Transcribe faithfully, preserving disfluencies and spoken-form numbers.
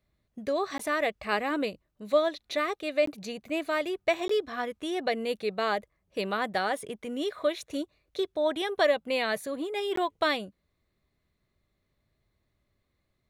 दो हजार अठारह में वर्ल्ड ट्रैक इवेंट जीतने वाली पहली भारतीय बनने के बाद हिमा दास इतनी खुश थीं कि पोडियम पर अपने आँसू ही नहीं रोक पाईं।